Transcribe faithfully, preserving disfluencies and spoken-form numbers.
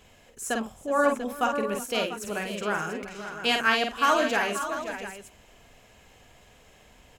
some horrible fucking mistakes when I'm drunk, and I apologize